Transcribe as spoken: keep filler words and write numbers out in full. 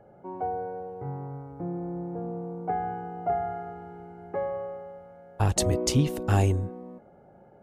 Atme tief ein